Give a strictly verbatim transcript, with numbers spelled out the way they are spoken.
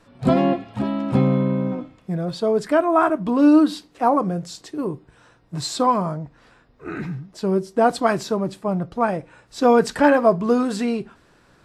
You know, so it's got a lot of blues elements to the song. So it's that's why it's so much fun to play. So it's kind of a bluesy,